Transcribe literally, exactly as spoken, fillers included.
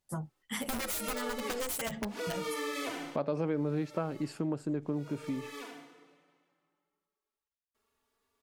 Então, eu não percebi nada do que eles disseram. Pá, estás a ver, mas aí está, isso foi uma cena que eu nunca fiz.